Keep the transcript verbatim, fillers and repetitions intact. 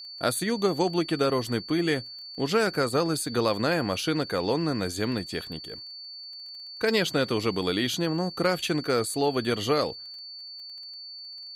а с юга в облаке дорожной пыли уже оказалась головная машина колонны наземной техники. Конечно, это уже было лишним, но Кравченко слово держал.